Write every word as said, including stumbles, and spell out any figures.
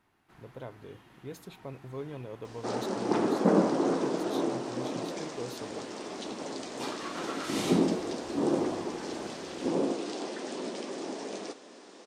Doprawdy, jesteś pan uwolniony od obowiązku. Teraz trzeba pomyśleć tylko o sobie.